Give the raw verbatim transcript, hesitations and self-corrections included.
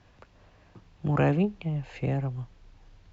муравьиная ферма